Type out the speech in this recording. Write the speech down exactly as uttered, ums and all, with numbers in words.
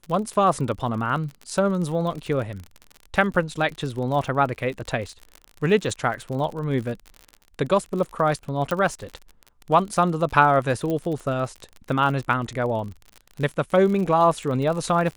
Once fastened upon a man, sermons will not cure him. Temperance lectures will not eradicate the taste. Religious tracts will not remove it. The gospel of Christ will not arrest it. Once under the power of this awful thirst, the man is bound to go on. And if the foaming glass are on the other side of